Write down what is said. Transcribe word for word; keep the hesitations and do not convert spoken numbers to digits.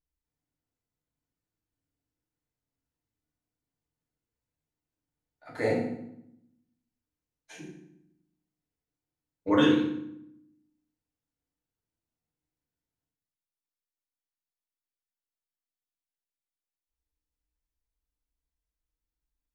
Ok. Órale.